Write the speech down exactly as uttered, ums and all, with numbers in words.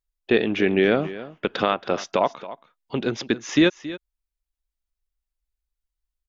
Der Ingenieur betrat das Dock und inspizierte